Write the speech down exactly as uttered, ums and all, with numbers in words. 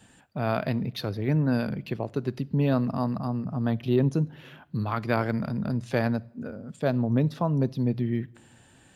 Uh, en ik zou zeggen, uh, ik geef altijd de tip mee aan, aan, aan, aan mijn cliënten. Maak daar een, een, een fijne, uh, fijn moment van met, met uw